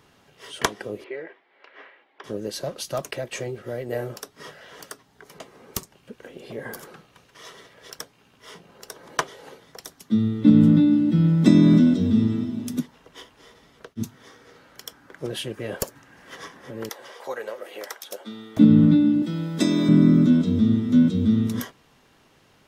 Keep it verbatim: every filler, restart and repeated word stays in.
So I go here, move this up, stop capturing right now, right here. Well, this should be a, a quarter note right here. So.